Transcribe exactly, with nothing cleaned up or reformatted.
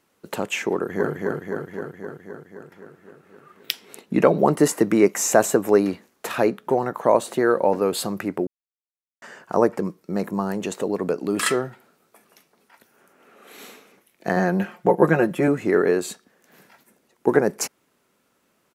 a touch shorter here, here, here, here, here, here, here, here, here. You don't want this to be excessively tight going across here, although some people, I like to make mine just a little bit looser. And what we're going to do here is we're going to